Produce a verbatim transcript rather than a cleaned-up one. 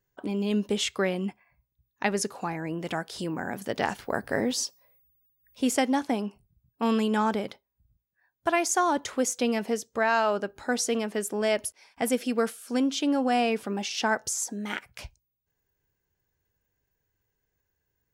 In an impish grin, I was acquiring the dark humor of the death workers. He said nothing, only nodded. But I saw a twisting of his brow, the pursing of his lips, as if he were flinching away from a sharp smack.